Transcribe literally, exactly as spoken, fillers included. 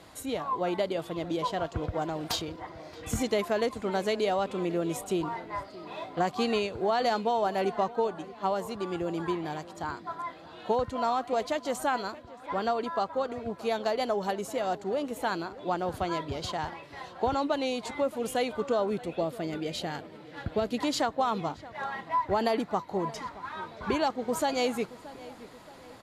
sia wa idadi ya wafanyabiashara tuliokuwa nao nchini. Sisi taifa letu tuna zaidi ya watu milioni sitini. Lakini wale ambao wanalipa kodi hawazidi milioni mbili na laki tano. Kwa hiyo tuna watu wachache sana wanaolipa kodi ukiangalia na uhalisia watu wengi sana wanaofanya biashara. Kwa hiyo naomba nichukue fursa hii kutoa wito kwa wafanyabiashara kuhakikisha kwamba wanalipa kodi bila kukusanya hizi